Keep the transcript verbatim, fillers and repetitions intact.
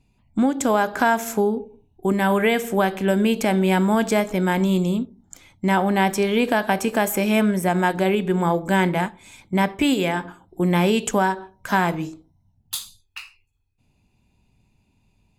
Mto wa Kafu una urefu wa kilomita mia moja themanini na unatiririka katika sehemu za magharibi mwa Uganda na pia unaitwa Kabi.